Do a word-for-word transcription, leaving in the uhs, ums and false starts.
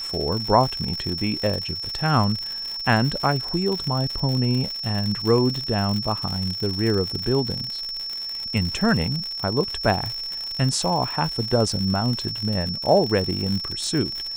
for brought me to the edge of the town, and I wheeled my pony and rode down behind the rear of the buildings. In turning, I looked back and saw half a dozen mounted men already in pursuit